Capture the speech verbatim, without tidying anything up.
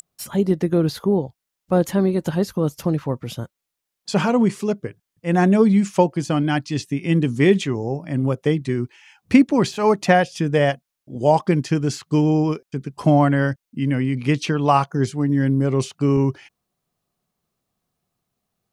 excited to go to school. By the time you get to high school, that's twenty-four percent. So how do we flip it? And I know you focus on not just the individual and what they do. People are so attached to that walking to the school at the corner. You know, you get your lockers when you're in middle school.